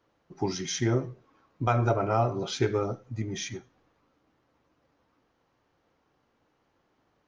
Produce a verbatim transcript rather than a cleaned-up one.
L'oposició van demanar la seva dimissió.